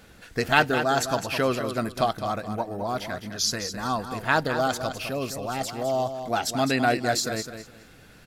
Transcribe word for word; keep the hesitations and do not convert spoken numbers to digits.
They've had their last couple shows. I was going to talk about it in what we're watching. I can just say it now. They've had their last couple shows. The last Raw, last Monday night, yesterday.